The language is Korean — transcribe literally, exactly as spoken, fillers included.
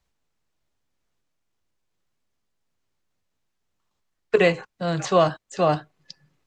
그래, 어, 좋아, 좋아.